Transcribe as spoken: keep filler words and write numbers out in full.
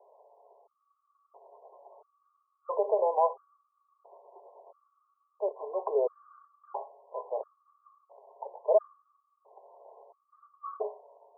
Lo que tenemos es un núcleo, o sea, como queramos.